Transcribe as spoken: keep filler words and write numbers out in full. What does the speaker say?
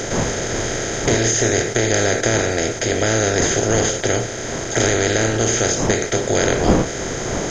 Él se despega la carne quemada de su rostro, revelando su aspecto cuervo.